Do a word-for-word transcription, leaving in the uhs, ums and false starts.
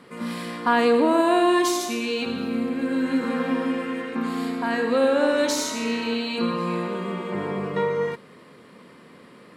I worship you, I worship